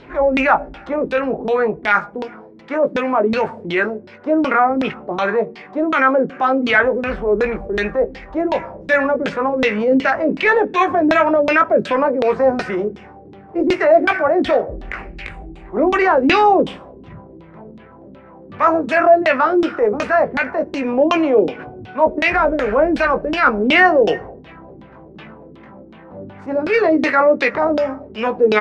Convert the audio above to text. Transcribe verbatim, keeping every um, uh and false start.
Luego diga, quiero ser un joven casto, quiero ser un marido fiel, quiero honrar a mis padres, quiero ganarme el pan diario con el sudor de mi frente, quiero ser una persona obediente. ¿En qué le puede ofender a una buena persona que vos seas así? Y si te deja por eso, ¡gloria a Dios! Vas a ser relevante, vas a dejar testimonio. No tengas vergüenza, no tengas miedo. Si la Biblia dice que haga el pecado, no tengas